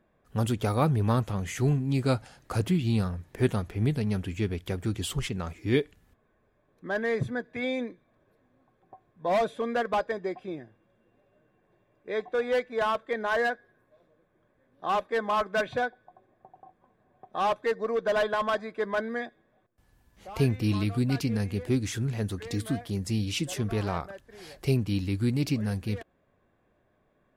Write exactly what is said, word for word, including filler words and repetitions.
nganzo kyaga mimang tang shung niga khatu yiyang pyo-tang pimi-da nyamzu yuebe kyabjo ki sungshi na hu. मैंने इसमें तीन बहुत सुंदर बातें देखी हैं. एक तो ये कि आपके नायक, आपके मार्गदर्शक, आपके गुरु दलाई लामा जी के मन में Tengdi Ligui Neti Nange Pyoge Shunul Hanzo Ki Tiksu Genzi Yishi Chunpe La. Tengdi Ligui Neti Nange